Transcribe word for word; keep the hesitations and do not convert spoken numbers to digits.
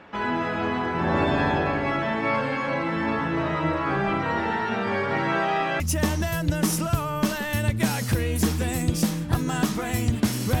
And the slow lane, I got crazy things on my brain.